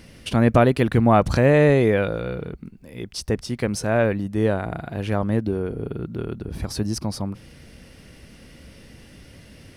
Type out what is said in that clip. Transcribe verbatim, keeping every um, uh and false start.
Je t'en ai parlé quelques mois après et, euh, et petit à petit comme ça l'idée a, a germé de, de, de faire ce disque ensemble.